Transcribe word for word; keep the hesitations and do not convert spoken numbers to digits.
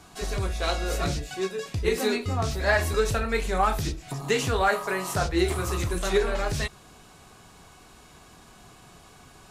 Se vocês gostado, assistido. E se, é, se gostaram do making off, deixa o like pra gente saber que vocês curtiram.